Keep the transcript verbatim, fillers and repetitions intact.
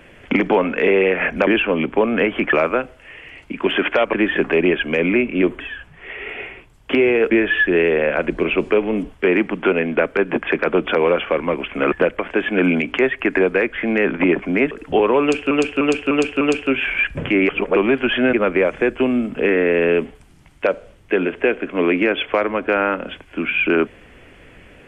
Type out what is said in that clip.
Λοιπόν, ε, να μιλήσουμε λοιπόν, έχει η κλάδα είκοσι επτά εταιρείες μέλη, οι οποίες και ε, αντιπροσωπεύουν περίπου το ενενήντα πέντε τοις εκατό της αγοράς φαρμάκου στην Ελλάδα. Αυτές είναι ελληνικές και τριάντα έξι είναι διεθνείς. Ο ρόλος τους, τους, τους, τους, τους και η αποστολή τους είναι να διαθέτουν ε, τα τελευταία τεχνολογίας φάρμακα στους